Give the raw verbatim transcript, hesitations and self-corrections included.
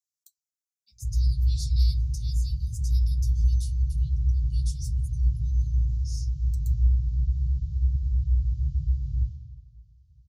Its television advertising has tended to feature tropical beaches with coconut palms.